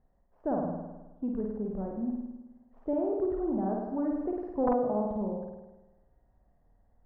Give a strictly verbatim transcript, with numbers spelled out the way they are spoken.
So, he briskly brightened, stay between us, we're six score all told.